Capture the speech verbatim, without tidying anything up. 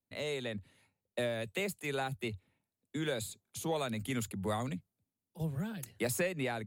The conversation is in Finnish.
eilen ö, testiin lähti ylös suolainen Kinuski brownie. All right. Ja sen jälkeen